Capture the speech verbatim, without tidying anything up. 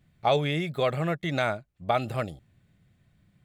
ଆଉ ଏଇ ଗଢ଼ଣଟି ନାଁ ବାନ୍ଧଣୀ ।